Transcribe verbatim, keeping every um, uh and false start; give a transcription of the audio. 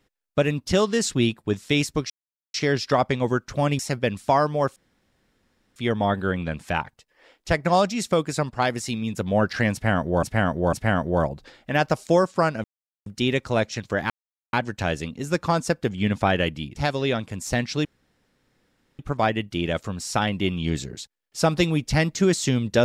But until this week, with Facebook shares dropping over twenty, have been far more fear-mongering than fact. Technology's focus on privacy means a more transparent, war- transparent, war- transparent world. And at the forefront of data collection for ad- advertising is the concept of unified I Ds, heavily on consensually provided data from signed-in users, something we tend to assume does